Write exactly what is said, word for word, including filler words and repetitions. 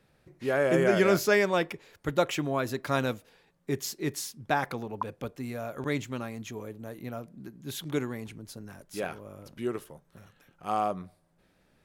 Yeah, yeah, yeah. The, you yeah. know what I'm saying? Like production wise, it kind of it's it's back a little bit, but the uh, arrangement I enjoyed, and I, you know, th- there's some good arrangements in that. So, yeah, uh, it's beautiful. Yeah. Um,